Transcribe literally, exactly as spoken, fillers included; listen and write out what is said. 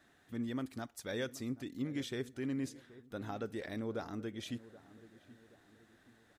Wenn jemand knapp zwei Jahrzehnte im Geschäft drinnen ist, dann hat er die eine oder andere Geschichte.